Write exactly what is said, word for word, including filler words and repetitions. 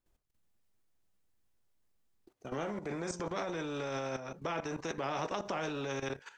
تمام. بالنسبة بقى لل بعد انت بقى هتقطع ال-